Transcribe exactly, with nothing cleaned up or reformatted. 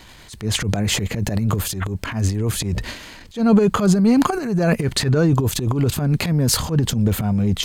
اسپیس رو برای شرکت در این گفتگو پذیرفتید. جناب کاظمی، امکان داره در ابتدای گفتگو لطفاً کمی از خودتون بفرمایید،